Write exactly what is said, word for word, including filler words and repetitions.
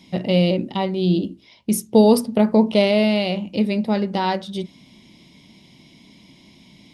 é, ali exposto para qualquer eventualidade de